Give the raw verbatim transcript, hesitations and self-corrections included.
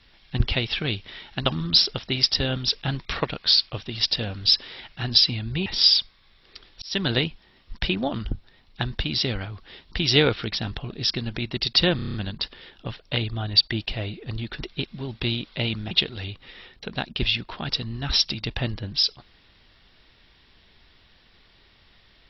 and K three, and sums of these terms and products of these terms, and see a mean. Similarly, P one and P zero. P zero, for example, is going to be the determinant of A minus B K, and you could it will be A immediately, that that gives you quite a nasty dependence.